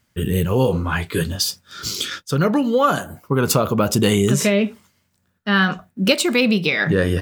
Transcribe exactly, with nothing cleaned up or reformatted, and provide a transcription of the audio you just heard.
It, it, oh, my goodness. So number one we're going to talk about today is... Okay. Um, get your baby gear. Yeah, yeah.